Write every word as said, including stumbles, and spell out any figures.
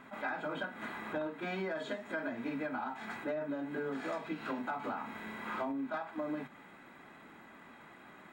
cả sổ sách ký sách cái này ghi cái nọ, đem lên đưa cho office công tác làm, công tác mới mới